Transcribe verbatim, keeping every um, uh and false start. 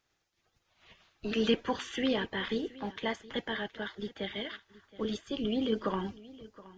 Il les poursuit à Paris en classe préparatoire littéraire au lycée Louis-le-Grand.